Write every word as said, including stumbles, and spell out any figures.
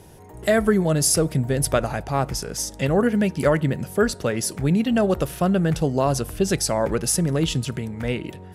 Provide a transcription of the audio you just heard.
Everyone is so convinced by the hypothesis. In order to make the argument in the first place, we need to know what the fundamental laws of physics are where the simulations are being made.